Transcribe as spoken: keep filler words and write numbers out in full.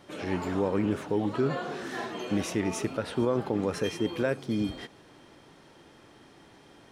J'ai dû voir une fois ou deux, mais c'est, c'est pas souvent qu'on voit ça. C'est des plats qui,